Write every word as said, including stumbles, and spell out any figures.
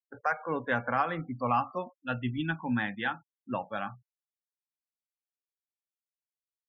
spettacolo teatrale intitolato La Divina Commedia, l'opera.